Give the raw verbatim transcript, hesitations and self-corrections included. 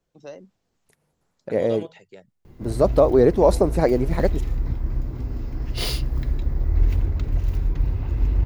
فاهم؟ كان الموضوع يعني مضحك يعني. بالظبط اه، ويا ريته اصلا في ح- يعني في حاجات مش